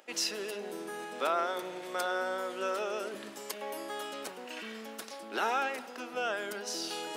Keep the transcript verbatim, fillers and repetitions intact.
By my blood, like a virus.